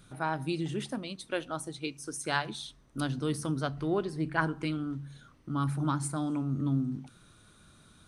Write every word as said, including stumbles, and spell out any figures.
gravar vídeo justamente para as nossas redes sociais. Nós dois somos atores, o Ricardo tem um, uma formação num, num,